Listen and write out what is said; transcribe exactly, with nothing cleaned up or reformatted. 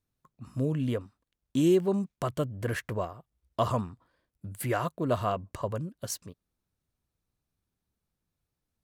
मूल्यम् एवं पतत् दृष्ट्वा अहं व्याकुलः भवन् अस्मि।